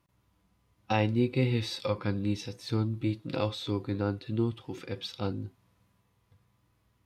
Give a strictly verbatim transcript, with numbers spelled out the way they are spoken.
Einige Hilfsorganisationen bieten auch sogenannte Notruf-Apps an.